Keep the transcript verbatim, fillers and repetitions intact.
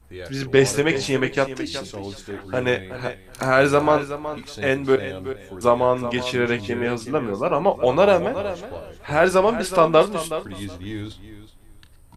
bizi beslemek için yemek yaptığı için hani her zaman en böyle zaman geçirerek yemeği hazırlamıyorlar ama ona rağmen her zaman bir standartın üstünde.